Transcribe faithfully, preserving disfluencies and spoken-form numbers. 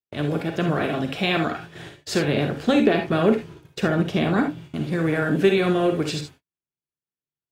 and look at them right on the camera. So to enter playback mode, turn on the camera, and here we are in video mode, which is